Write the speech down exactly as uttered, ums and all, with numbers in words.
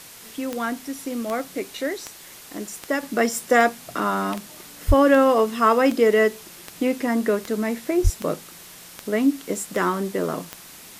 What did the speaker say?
If you want to see more pictures and step-by-step uh, photo of how I did it, you can go to my Facebook. Link is down below.